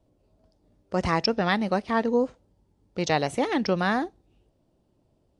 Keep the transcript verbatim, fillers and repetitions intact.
با تعجب به من نگاه کرد و گفت به جلسه انجمن؟